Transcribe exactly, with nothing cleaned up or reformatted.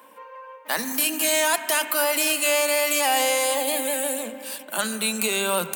Nandinge atakoligere liae. Nandinge